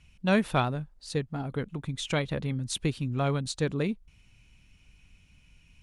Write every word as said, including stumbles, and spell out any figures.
"No, father," said Margaret, looking straight at him and speaking low and steadily.